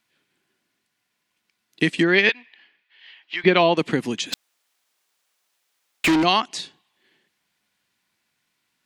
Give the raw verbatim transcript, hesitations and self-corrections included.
If you're in, you get all the privileges. If you're not,